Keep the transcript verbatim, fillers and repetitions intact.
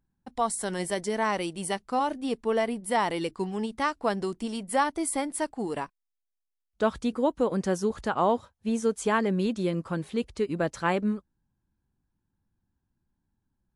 Possono esagerare i disaccordi e polarizzare le comunità quando utilizzate senza cura. Doch die Gruppe untersuchte auch, wie soziale Medien Konflikte übertreiben